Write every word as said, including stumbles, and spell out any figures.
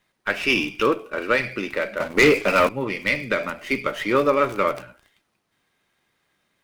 Així i tot, es va implicar també en el moviment d'emancipació de les dones.